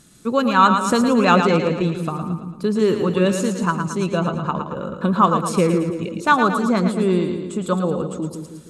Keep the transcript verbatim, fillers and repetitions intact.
如果你要深入了解一个地方，就是我觉得市场是一个很好的很好的切入点。像我之前去去中国出